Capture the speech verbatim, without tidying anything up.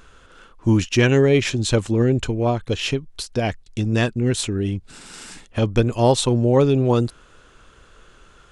whose generations have learned to walk a ship's deck in that nursery, have been also more than once